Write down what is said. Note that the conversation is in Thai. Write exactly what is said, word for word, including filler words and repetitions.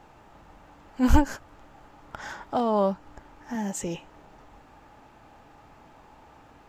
โอ้อ่าสิ